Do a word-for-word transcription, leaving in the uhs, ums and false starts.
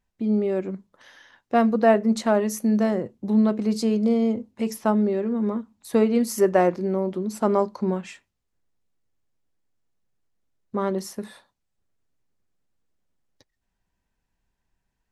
Bilmiyorum. Ben bu derdin çaresinde bulunabileceğini pek sanmıyorum ama söyleyeyim size derdin ne olduğunu. Sanal kumar maalesef.